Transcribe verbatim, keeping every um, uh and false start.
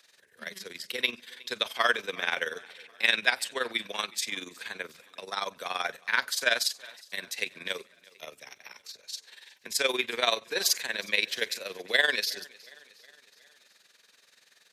right? So he's getting to the heart of the matter, and that's where we want to kind of allow God access and take note of that access. And so we developed this kind of matrix of awareness.